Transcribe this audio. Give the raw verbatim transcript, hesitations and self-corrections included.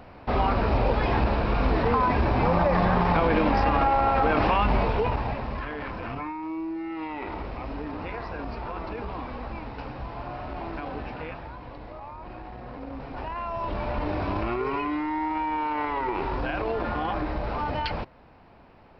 How we doing, son? We having fun? There you go. Yes, that was fun too, huh? How old's your kid? That old, huh?